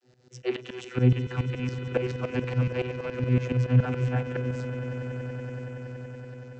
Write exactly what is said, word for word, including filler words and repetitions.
State-traded companies based on the campaign automations and other factors.